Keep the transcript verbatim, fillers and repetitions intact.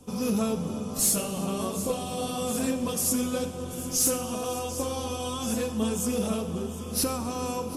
मज़हब सहाबा है, मसलक सहाबा है, मज़हब सहाबा